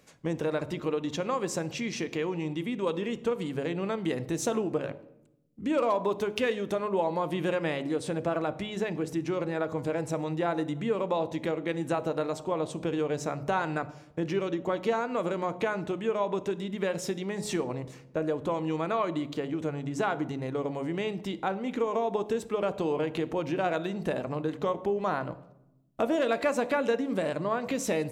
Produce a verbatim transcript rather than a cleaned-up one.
mentre l'articolo diciannove sancisce che ogni individuo ha diritto a vivere in un ambiente salubre. Biorobot che aiutano l'uomo a vivere meglio. Se ne parla a Pisa in questi giorni alla conferenza mondiale di biorobotica organizzata dalla Scuola Superiore Sant'Anna. Nel giro di qualche anno avremo accanto biorobot di diverse dimensioni, dagli automi umanoidi che aiutano i disabili nei loro movimenti al microrobot esploratore che può girare all'interno del corpo umano. Avere la casa calda d'inverno anche senza